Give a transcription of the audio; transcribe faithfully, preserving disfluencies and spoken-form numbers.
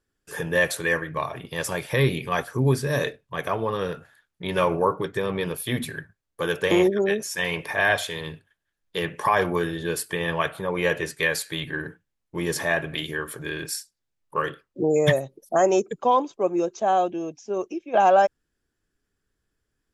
connects with everybody. And it's like, hey, like who was that? Like I want to, you know, work with them in the future. But if they ain't have that Hmm. same passion, it probably would have just been like, you know, we had this guest speaker. We just had to be here for this. Great. Yeah. And it comes from your childhood. So if you are like